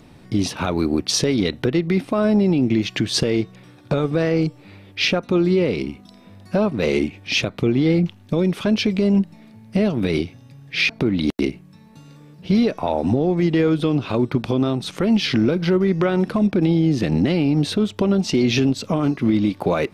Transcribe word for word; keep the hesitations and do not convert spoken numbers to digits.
is how we would say it, but it'd be fine in English to say Hervé Chapelier, Hervé Chapelier, or in French again, Hervé Chapelier. Here are more videos on how to pronounce French luxury brand companies and names whose pronunciations aren't really quite